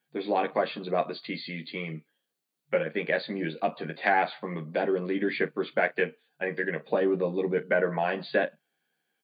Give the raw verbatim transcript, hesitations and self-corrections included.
There's a lot of questions about this T C U team, but I think S M U is up to the task from a veteran leadership perspective. I think they're going to play with a little bit better mindset.